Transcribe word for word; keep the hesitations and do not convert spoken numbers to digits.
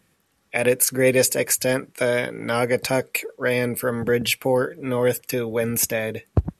At its greatest extent, the Naugatuck ran from Bridgeport north to Winsted.